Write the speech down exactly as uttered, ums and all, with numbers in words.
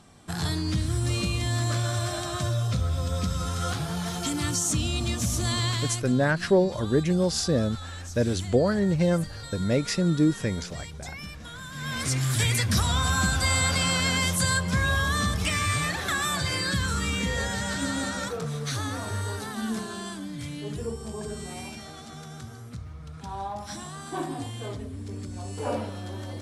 It's the natural, original sin that is born in him that makes him do things like that.